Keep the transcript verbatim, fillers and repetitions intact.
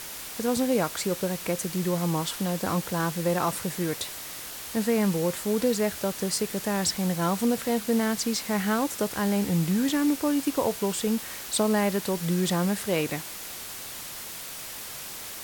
Het was een reactie op de raketten die door Hamas vanuit de enclave werden afgevuurd. Een V N-woordvoerder zegt dat de secretaris-generaal van de Verenigde Naties herhaalt dat alleen een duurzame politieke oplossing zal leiden tot duurzame vrede.